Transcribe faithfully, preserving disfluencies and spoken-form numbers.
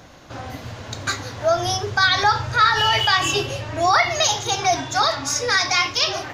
রঙিন পালক ফালোর পাশে রোদ মেখে জোৎস্না